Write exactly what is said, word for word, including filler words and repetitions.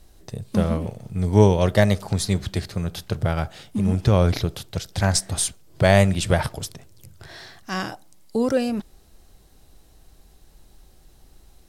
Одоо нөгөө органик хүнсний бүтээгдэхүүнүүд дотор байгаа энэ үнэтэй ойлууд дотор транс тос байна гэж байхгүй зү. А өөрөө юм